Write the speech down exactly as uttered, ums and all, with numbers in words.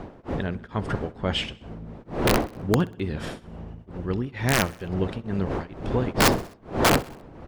an uncomfortable question. What if we really have been looking in the right place?